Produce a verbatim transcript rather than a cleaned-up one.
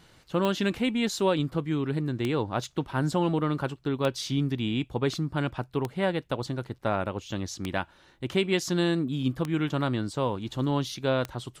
전원 씨는 케이비에스와 인터뷰를 했는데요. 아직도 반성을 모르는 가족들과 지인들이 법의 심판을 받도록 해야겠다고 생각했다라고 주장했습니다. 케이비에스는 이 인터뷰를 전하면서 이 전원 씨가 다소